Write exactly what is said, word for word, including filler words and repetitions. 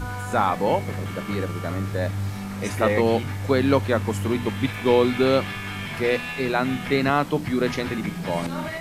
Szabo, per farvi capire, praticamente è stato quello che ha costruito BitGold, che è l'antenato più recente di Bitcoin.